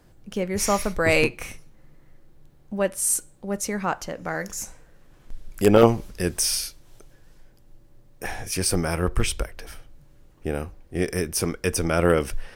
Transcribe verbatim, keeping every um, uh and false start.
Give yourself a break. What's what's your hot tip, Bargs? You know, it's it's just a matter of perspective. You know, it's a it's a matter of